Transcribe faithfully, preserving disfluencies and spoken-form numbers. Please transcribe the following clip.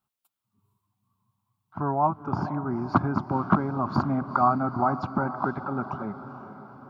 Throughout the series, his portrayal of Snape garnered widespread critical acclaim.